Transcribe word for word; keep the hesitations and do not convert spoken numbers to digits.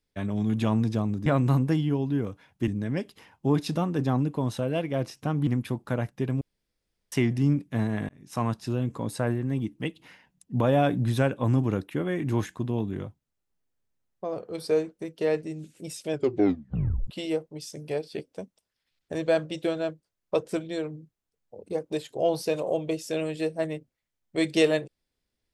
Yani onu canlı canlı bir yandan da iyi oluyor dinlemek. O açıdan da canlı konserler gerçekten benim çok karakterim sevdiğin e, sanatçıların konserlerine gitmek baya güzel anı bırakıyor ve coşkulu oluyor. Valla özellikle geldiğin isme de bu. Çok iyi yapmışsın gerçekten. Hani ben bir dönem hatırlıyorum, yaklaşık on sene on beş sene önce hani böyle gelen